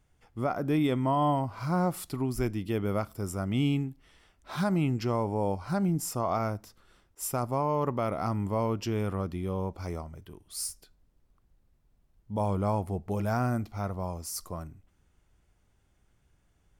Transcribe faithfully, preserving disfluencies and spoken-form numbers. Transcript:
وعده ما هفت روز دیگه به وقت زمین همین جا و همین ساعت سوار بر امواج رادیو پیام دوست. بالا و بلند پرواز کن.